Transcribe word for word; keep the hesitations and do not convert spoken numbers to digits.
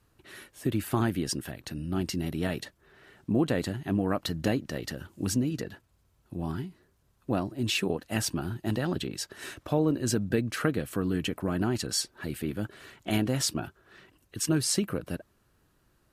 thirty-five years, in fact, in nineteen eighty-eight. More data and more up-to-date data was needed. Why? Well, in short, asthma and allergies. Pollen is a big trigger for allergic rhinitis, hay fever, and asthma. It's no secret that